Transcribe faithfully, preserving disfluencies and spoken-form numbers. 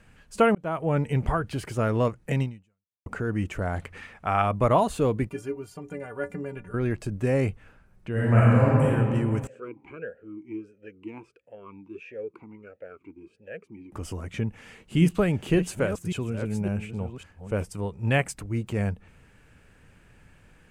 Starting with that one in part just because I love any new Kirby track, uh, but also because it was something I recommended earlier today during my interview with Fred Penner, who is the guest on the show coming up after this next musical selection. He's playing Kids Fest, the Children's International Festival, next weekend.